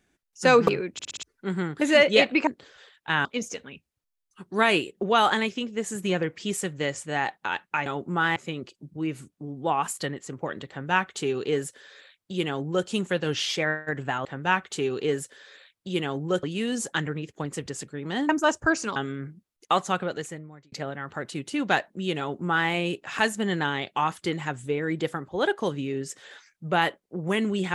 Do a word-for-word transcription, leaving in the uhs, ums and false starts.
So mm-hmm. huge. Because mm-hmm. it, yeah. it becomes uh, instantly. Right. Well, and I think this is the other piece of this that I, I know my, I think we've lost, and it's important to come back to is, you know, looking for those shared values. Come back to is, you know, look, use underneath points of disagreement. It becomes less personal. Um, I'll talk about this in more detail in our part two too, but, you know, my husband and I often have very different political views, but when we have